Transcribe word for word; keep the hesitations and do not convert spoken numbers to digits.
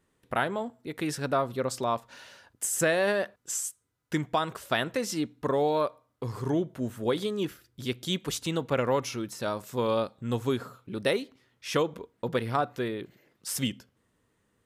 Primal, який згадав Ярослав, це стимпанк-фентезі про групу воїнів, які постійно перероджуються в нових людей, щоб оберігати світ.